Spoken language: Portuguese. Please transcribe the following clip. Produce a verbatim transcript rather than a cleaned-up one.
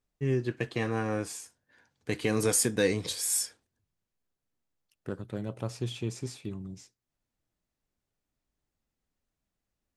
E de pequenas, pequenos acidentes. Pior que eu tô ainda pra assistir esses filmes.